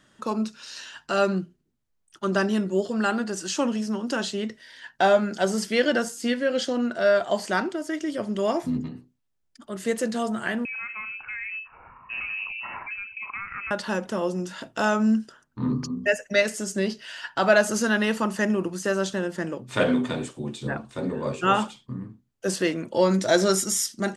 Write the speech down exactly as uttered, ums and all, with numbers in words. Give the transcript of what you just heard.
kommt ähm, und dann hier in Bochum landet, das ist schon ein Riesenunterschied. Ähm, also es wäre, das Ziel wäre schon äh, aufs Land tatsächlich, auf dem Dorf Mhm. und vierzehntausend Einwohner, eintausendfünfhundert. Ähm, Mhm. mehr, ist- mehr ist es nicht, aber das ist in der Nähe von Venlo. Du bist sehr, sehr schnell in Venlo. Venlo kenne ich gut, ja. Ja. Venlo war ich Ja, oft. Mhm. deswegen. Und also es ist, man